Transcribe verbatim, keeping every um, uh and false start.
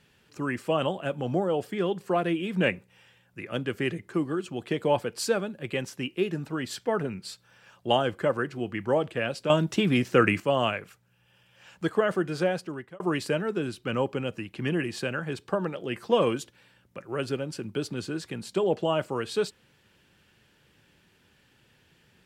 three final at Memorial Field Friday evening. The undefeated Cougars will kick off at seven against the eight and three Spartans. Live coverage will be broadcast on T V thirty-five. The Crawford Disaster Recovery Center that has been open at the community center has permanently closed, but residents and businesses can still apply for assistance.